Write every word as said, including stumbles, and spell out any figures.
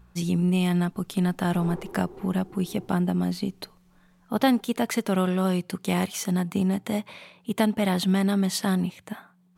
Σγυμνίαν από εκείνα τα αρωματικά πουρα που είχε πάντα μαζί του. Όταν κοίταξε το ρολόι του και άρχισε να ντύνεται, ήταν περασμένα μεσάνυχτα.